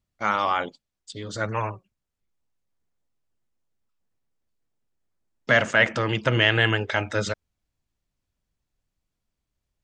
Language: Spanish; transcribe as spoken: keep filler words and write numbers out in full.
Ah, vale. Sí, o sea, no. Perfecto, a mí también eh, me encanta esa.